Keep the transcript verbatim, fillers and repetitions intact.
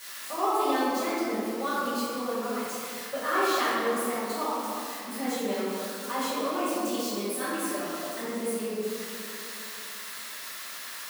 All the young gentlemen want me to fall and write, but I shan't go self-taught, because, you know, I should always be teaching in Sunday school, and there's you.